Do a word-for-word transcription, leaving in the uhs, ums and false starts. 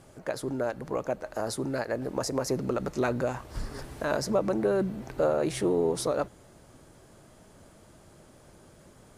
kat sunat, dua puluh rakaat uh, sunat dan masing-masing itu bertelagah. Uh, sebab benda uh, isu solat